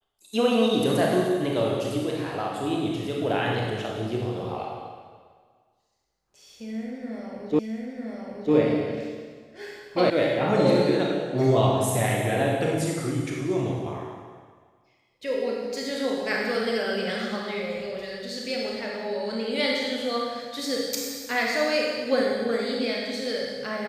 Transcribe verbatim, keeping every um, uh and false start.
因为你已经在登那个值机柜台了，所以你直接过来按点就上登机口就好了。天哪！我天哪！对，对对，然后你就觉得哇塞，原来登机可以这么玩。就我这就是我不敢做那个联航的原因，我觉得就是变故太多，我我宁愿就是说就是哎稍微稳稳一点，就是哎。